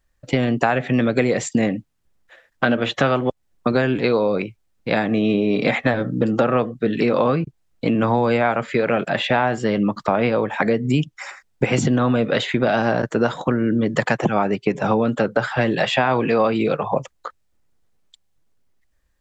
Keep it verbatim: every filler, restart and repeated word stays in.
انت عارف ان مجالي اسنان. انا بشتغل برضه في مجال الاي اي. يعني احنا بندرب الاي اي ان هو يعرف يقرا الاشعه زي المقطعيه والحاجات دي، بحيث ان هو ما يبقاش فيه بقى تدخل من الدكاتره بعد كده، هو انت تدخل الاشعه والاي اي يقراها لك.